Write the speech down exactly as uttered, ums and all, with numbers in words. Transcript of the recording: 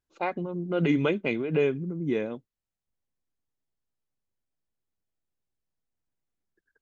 Phát nó nó đi mấy ngày mấy đêm nó mới về không?